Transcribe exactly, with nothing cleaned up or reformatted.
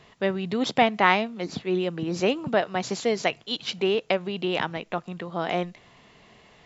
When we do spend time, it's really amazing. But my sister is like each day, every day, I'm like talking to her, and